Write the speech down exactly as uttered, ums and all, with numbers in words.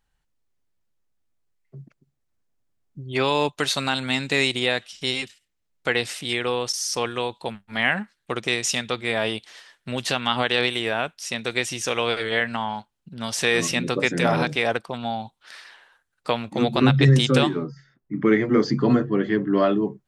Yo personalmente diría que prefiero solo comer porque siento que hay mucha más variabilidad. Siento que si solo beber no, no sé, No, no siento que pasa te vas a nada. quedar como, como, como No, con no tienen apetito. sólidos. Y por ejemplo, si comes, por ejemplo, algo